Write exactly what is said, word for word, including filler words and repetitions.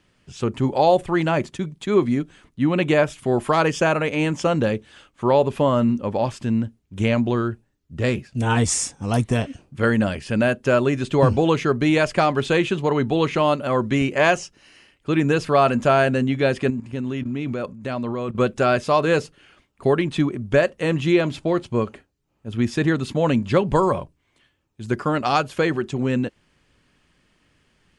So to all three nights, two two of you, you and a guest for Friday, Saturday, and Sunday for all the fun of Austin Gambler Days. Nice. I like that. Very nice. And that uh, leads us to our bullish or B S conversations. What are we bullish on or B S? Including this, Rod and Ty, and then you guys can, can lead me down the road. But uh, I saw this. According to BetMGM Sportsbook, as we sit here this morning, Joe Burrow is the current odds favorite to win